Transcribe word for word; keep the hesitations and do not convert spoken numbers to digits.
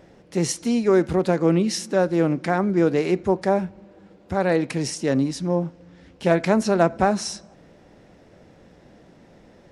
testigo y protagonista de un cambio de época para el cristianismo que alcanza la paz